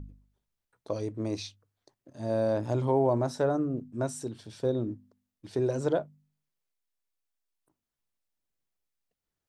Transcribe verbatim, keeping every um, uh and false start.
طيب ماشي. آه هل هو مثلا مثل في فيلم الفيل الأزرق؟